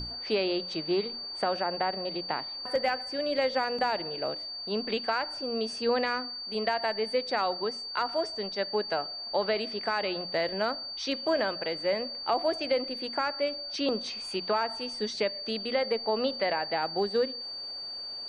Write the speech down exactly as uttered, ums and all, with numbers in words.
fie ei civili sau jandarmi militari. Față de acțiunile jandarmilor implicați în misiunea din data de zece august, a fost începută o verificare internă și până în prezent au fost identificate cinci situații susceptibile de comiterea de abuzuri